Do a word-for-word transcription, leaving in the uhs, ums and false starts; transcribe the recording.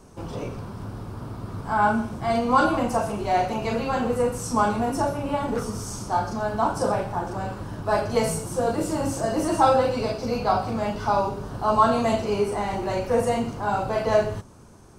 Right. Um, and monuments of India. I think everyone visits monuments of India, and this is Taj Mahal, not so white Taj Mahal, but yes. So this is uh, this is how like you actually document how a monument is and like present uh, better